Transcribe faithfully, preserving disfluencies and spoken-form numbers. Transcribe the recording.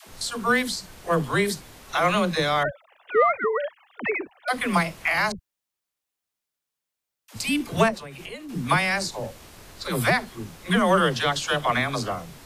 Officer briefs or briefs? I don't know what they are. Stuck in my ass. Deep wet, like in my asshole. It's like a vacuum. I'm gonna order a jockstrap on Amazon.